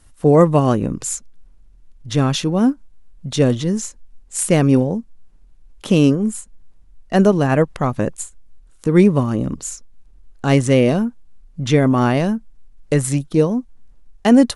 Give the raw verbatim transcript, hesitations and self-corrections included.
four volumes: Joshua, Judges, Samuel, Kings, and the latter prophets, three volumes: Isaiah, Jeremiah, Ezekiel, and the